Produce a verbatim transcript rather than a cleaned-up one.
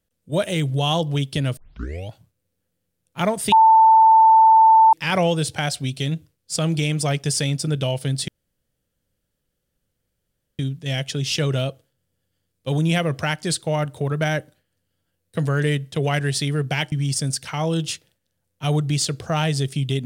What a wild weekend of football. I don't think at all this past weekend. Some games like the Saints and the Dolphins, who they actually showed up. But when you have a practice squad quarterback converted to wide receiver back to be since college, I would be surprised if you didn't